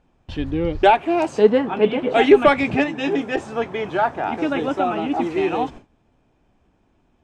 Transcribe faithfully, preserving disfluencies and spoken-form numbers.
Should do it. Jackass? They did. I mean, they did. Are you fucking kidding? They think this is like being Jackass. You can like look on my YouTube channel.